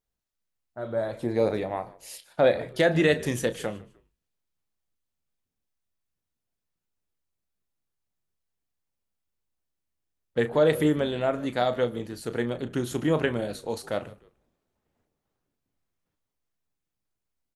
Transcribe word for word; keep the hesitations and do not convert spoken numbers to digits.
Vabbè, chiudi la chiamata. Vabbè, chi ha diretto Inception? Per quale film Leonardo DiCaprio ha vinto il suo, premio- il suo primo premio Oscar?